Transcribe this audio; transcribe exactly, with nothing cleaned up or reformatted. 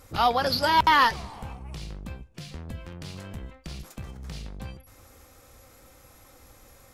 Oh, what is that?